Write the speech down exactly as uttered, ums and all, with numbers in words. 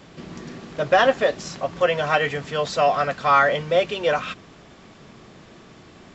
The benefits of putting a hydrogen fuel cell on a car and making it a